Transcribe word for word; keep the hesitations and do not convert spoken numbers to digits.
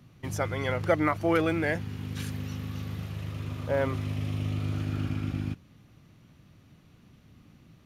in something, and I've got enough oil in there. Um,